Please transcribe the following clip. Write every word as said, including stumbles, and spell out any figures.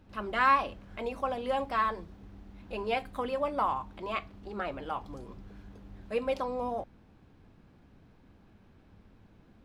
ทำได้อันนี้คนละเรื่องกันอย่างเงี้ยเขาเรียกว่าหลอกอันเนี้ยอีใหม่มันหลอกมึงเฮ้ยไม่ต้องโง่